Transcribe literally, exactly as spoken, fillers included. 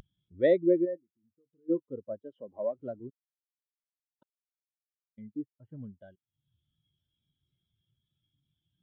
वेगवेगळ्या लिपींचो प्रयोग करपाच्या स्वभावाक लागून सायंटिस्ट अशें म्हण्टाले.